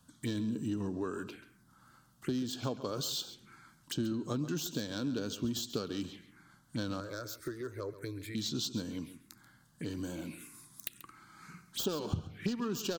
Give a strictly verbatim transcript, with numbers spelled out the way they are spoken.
in your word. Please help us to understand as we study, and I ask for your help in Jesus' name. Amen. So, Hebrews chapter